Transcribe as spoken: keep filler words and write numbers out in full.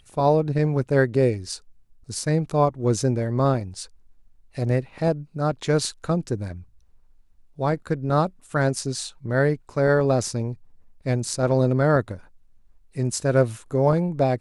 followed him with their gaze. The same thought was in their minds, and it had not just come to them. Why could not Francis marry Claire Lessing and settle in America, instead of going back